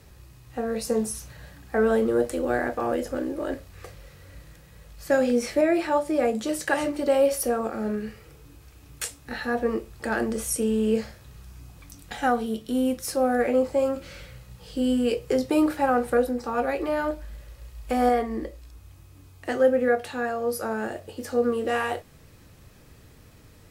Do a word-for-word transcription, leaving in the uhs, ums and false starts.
Ever since I really knew what they were, I've always wanted one. So he's very healthy. I just got him today, so um, I haven't gotten to see how he eats or anything. He is being fed on frozen thawed right now, and at Liberty Reptiles, uh, he told me that